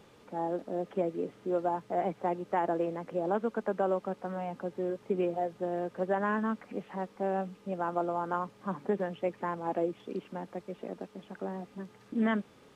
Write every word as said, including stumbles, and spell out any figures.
kell kiegészülve egyszágitárral énekli el azokat a dalokat, amelyek az ő szívéhez közel állnak, és hát nyilvánvalóan a, a közönség számára is ismertek és érdekesek lehetnek. Nem